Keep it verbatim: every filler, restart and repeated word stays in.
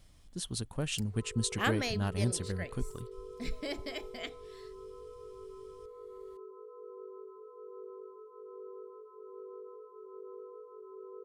This was a question which Mister Gray could not answer very quickly.